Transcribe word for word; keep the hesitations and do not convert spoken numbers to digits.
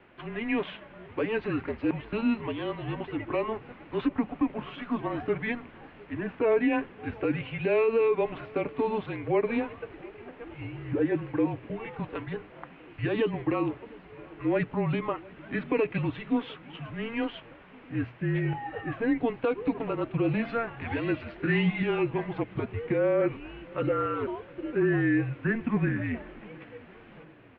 Niños, váyanse a descansar ustedes, mañana nos vemos temprano. No se preocupen por sus hijos, van a estar bien. En esta área está vigilada, vamos a estar todos en guardia. Y hay alumbrado público también. Y hay alumbrado, no hay problema. Es para que los hijos, sus niños, este, estén en contacto con la naturaleza, que vean las estrellas, vamos a platicar a la, eh, dentro de...